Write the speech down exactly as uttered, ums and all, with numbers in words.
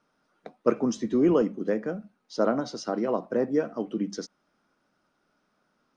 Per constituir la hipoteca serà necessària la prèvia autorització.